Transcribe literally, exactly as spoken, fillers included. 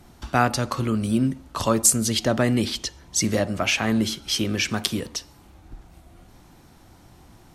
Beta-Kolonien kreuzen sich dabei nicht, sie werden wahrscheinlich chemisch markiert.